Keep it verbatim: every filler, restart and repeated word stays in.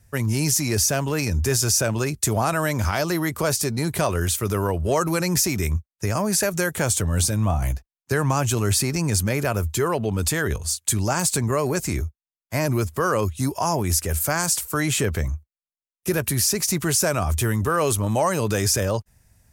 Bring easy assembly and disassembly to honoring highly requested new colors for their award-winning seating, they always have their customers in mind. Their modular seating is made out of durable materials to last and grow with you. And with Burrow, you always get fast, free shipping. Get up to sixty percent off during Burrow's Memorial Day sale